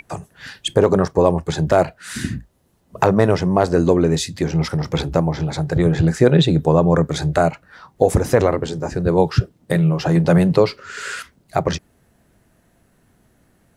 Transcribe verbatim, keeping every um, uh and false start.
Espero que nos podamos presentar al menos en más del doble de sitios en los que nos presentamos en las anteriores elecciones y que podamos representar, ofrecer la representación de Vox en los ayuntamientos aproximadamente.